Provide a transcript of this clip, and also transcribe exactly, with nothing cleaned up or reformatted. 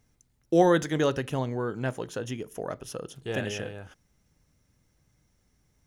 Or it's going to be like The Killing where Netflix says you get four episodes. Yeah, finish yeah, it. Yeah.